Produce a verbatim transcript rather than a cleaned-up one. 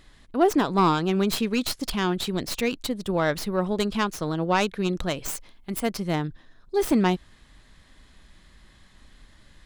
It was not long, and when she reached the town she went straight to the dwarves, who were holding council in a wide green place, and said to them, "Listen, my